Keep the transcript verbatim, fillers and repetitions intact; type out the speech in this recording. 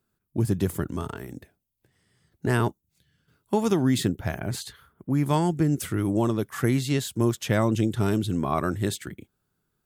with a different mind. Now, over the recent past, we've all been through one of the craziest, most challenging times in modern history.